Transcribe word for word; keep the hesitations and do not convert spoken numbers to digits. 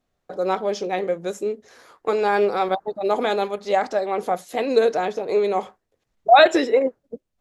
Danach wollte ich schon gar nicht mehr wissen. Und dann äh, war ich dann noch mehr, und dann wurde die Yacht da irgendwann verpfändet. Da habe ich dann irgendwie noch, wollte ich irgendwie